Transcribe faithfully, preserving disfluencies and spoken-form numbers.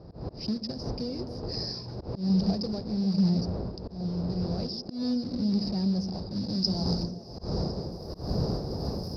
Future Skills. Und heute wollten wir nochmal ähm, beleuchten, inwiefern das auch in unserer